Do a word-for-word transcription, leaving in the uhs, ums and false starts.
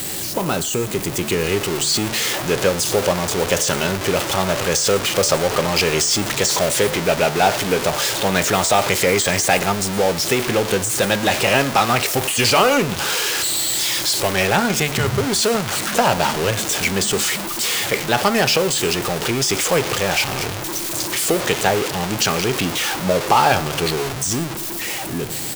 Je suis pas mal sûr que tu es écœuré toi aussi de perdre du poids pendant trois quatre semaines, puis de reprendre après ça, puis pas savoir comment gérer ci, puis qu'est-ce qu'on fait, puis blablabla, puis ton, ton influenceur préféré sur Instagram dit de boire du thé, puis l'autre te dit de te mettre de la crème pendant qu'il faut que tu jeûnes. C'est pas mêlant, rien qu'un peu, ça. Tabarouette, je m'essouffle. La première chose que j'ai compris, c'est qu'il faut être prêt à changer. Il faut que tu aies envie de changer, puis mon père m'a toujours dit... Le